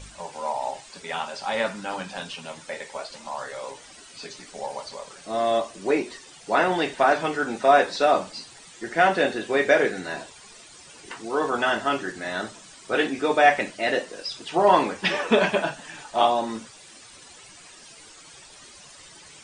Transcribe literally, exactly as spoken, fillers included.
overall, to be honest. I have no intention of beta questing Mario sixty-four whatsoever. Uh, wait. Why only five hundred five subs? Your content is way better than that. We're over nine hundred, man. Why didn't you go back and edit this? What's wrong with you? um...